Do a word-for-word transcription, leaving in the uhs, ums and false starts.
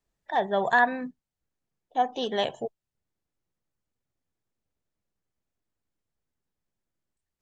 cả dầu ăn theo tỷ lệ phụ.